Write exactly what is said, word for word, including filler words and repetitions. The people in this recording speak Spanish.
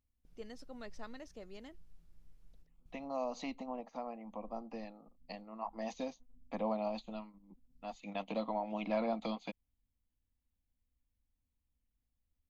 ¿Tienes como exámenes que vienen? Tengo, sí, tengo un examen importante en, en unos meses, pero bueno, es una, una asignatura como muy larga, entonces